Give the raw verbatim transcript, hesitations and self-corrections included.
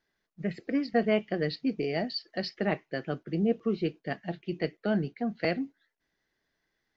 Després de dècades d'idees, es tracta del primer projecte arquitectònic en ferm.